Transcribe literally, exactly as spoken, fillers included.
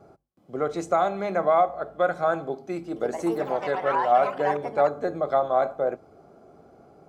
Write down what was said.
बलूचिस्तान में नवाब अकबर खान बुख्ती की बरसी के मौके पर रात गए मुतअद्दिद मकामात पर